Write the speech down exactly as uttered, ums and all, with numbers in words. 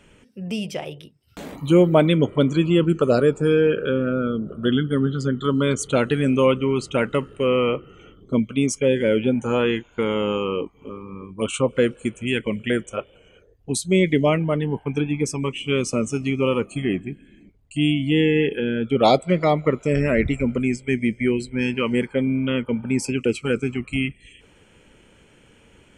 दी जाएगी। जो माननीय मुख्यमंत्री जी अभी पधारे थे ब्रिलियंट कन्वेंशन सेंटर में, स्टार्ट इन इंदौर जो स्टार्टअप कंपनीज़ का एक आयोजन था, एक वर्कशॉप टाइप की थी या कॉन्क्लेव था, उसमें ये डिमांड माननीय मुख्यमंत्री जी के समक्ष सांसद जी द्वारा रखी गई थी कि ये जो रात में काम करते हैं आईटी कंपनीज़ में, बीपीओज़ में, जो अमेरिकन कंपनीज से जो टच में रहते हैं, जो कि